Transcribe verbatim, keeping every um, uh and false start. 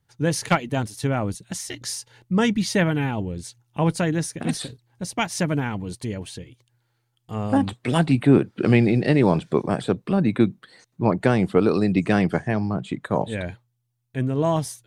Let's cut it down to two hours. A six, maybe seven hours. I would say let's get that's, that's about seven hours D L C. Um, that's bloody good. I mean, in anyone's book, that's a bloody good like game for a little indie game for how much it costs. Yeah. In the last